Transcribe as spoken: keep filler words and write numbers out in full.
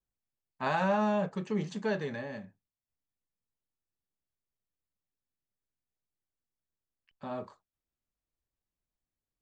아, 그 좀 일찍 가야 되네. 아, 그-